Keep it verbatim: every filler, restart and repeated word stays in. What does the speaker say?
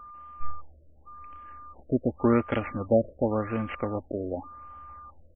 Что такое Краснодарского женского пола?